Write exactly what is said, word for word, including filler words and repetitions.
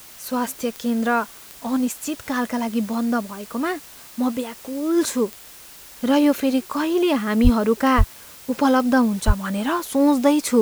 स्वास्थ्य केन्द्र अनिश्चितकालका लागि बन्द भएकोमा म व्याकुल छु र यो फेरि कहिले हामीहरूका उपलब्ध हुन्छ भनेर सोच्दैछु।